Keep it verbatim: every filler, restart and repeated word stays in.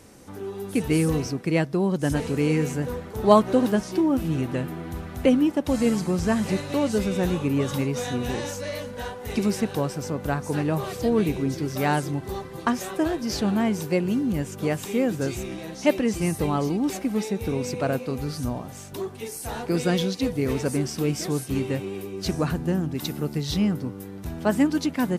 Que Deus, o Criador da natureza, o autor da tua vida, permita poderes gozar de todas as alegrias merecidas. Que você possa soprar com melhor fôlego e entusiasmo as tradicionais velinhas que, acesas, representam a luz que você trouxe para todos nós. Que os anjos de Deus abençoem sua vida, te guardando e te protegendo, fazendo de cada